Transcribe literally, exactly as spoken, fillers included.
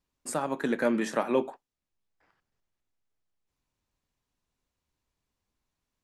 صاحبك اللي كان بيشرح لكم.